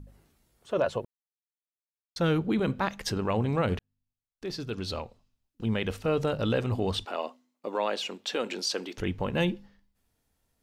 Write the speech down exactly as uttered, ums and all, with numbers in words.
So that's what. So we went back to the rolling road. This is the result. We made a further eleven horsepower, a rise from two hundred seventy-three point eight